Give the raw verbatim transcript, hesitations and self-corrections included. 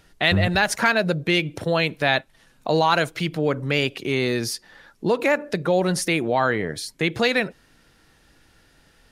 And mm-hmm. and that's kind of the big point that a lot of people would make is look at the Golden State Warriors. They played an